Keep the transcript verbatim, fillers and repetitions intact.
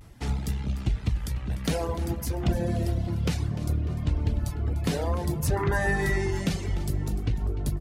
Come to me, come to me.